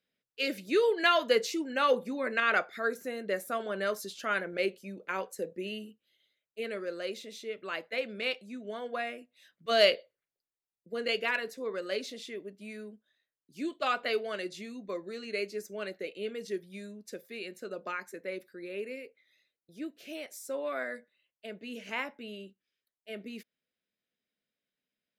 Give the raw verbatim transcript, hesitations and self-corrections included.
if you know that you know you are not a person that someone else is trying to make you out to be in a relationship, like they met you one way, but when they got into a relationship with you, you thought they wanted you, but really they just wanted the image of you to fit into the box that they've created. You can't soar and be happy and be